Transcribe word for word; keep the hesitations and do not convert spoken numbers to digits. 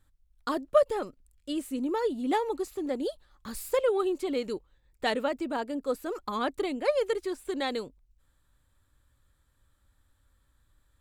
అద్భుతం! ఈ సినిమా ఇలా ముగుస్తుందని అస్సలు ఊహించలేదు. తర్వాతి భాగం కోసం ఆత్రంగా ఎదురుచూస్తున్నాను.